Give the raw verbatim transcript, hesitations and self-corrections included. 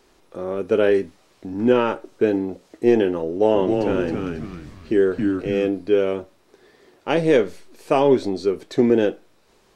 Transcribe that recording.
uh, that I'd not been in in a long, long time, time here. here. And uh, I have thousands of two-minute